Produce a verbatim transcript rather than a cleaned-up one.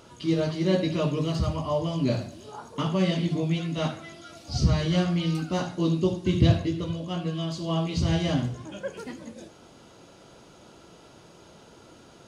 Kira-kira dikabulkan sama Allah enggak? Apa yang ibu minta? Saya minta untuk tidak ditemukan dengan suami saya.